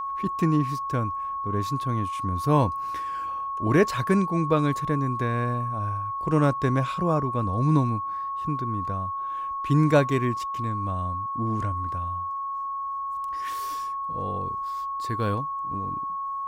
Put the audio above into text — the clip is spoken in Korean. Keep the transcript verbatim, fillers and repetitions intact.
휘트니 휴스턴 노래 신청해 주시면서 올해 작은 공방을 차렸는데 아, 코로나 때문에 하루하루가 너무너무 힘듭니다. 빈 가게를 지키는 마음 우울합니다. 어, 제가요 어,